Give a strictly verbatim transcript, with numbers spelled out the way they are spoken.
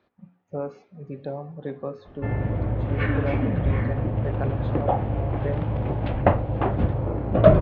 Thus, the term refers to geographic region, a collection of ten